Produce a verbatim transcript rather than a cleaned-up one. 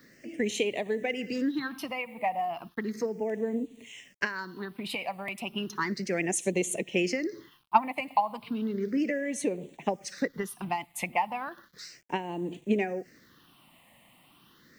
Appreciate everybody being here today. We've got a, a pretty full boardroom. Um, we appreciate everybody taking time to join us for this occasion. I want to thank all the community leaders who have helped put this event together. Um, you know,